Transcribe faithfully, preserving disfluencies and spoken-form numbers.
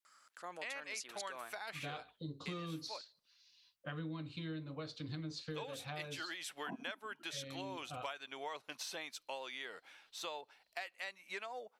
Cromwell and turned a as he torn was going. Fascia that includes in his foot. Everyone here in the Western Hemisphere. Those that has injuries were never disclosed a, uh, by the New Orleans Saints all year. So, and, and you know,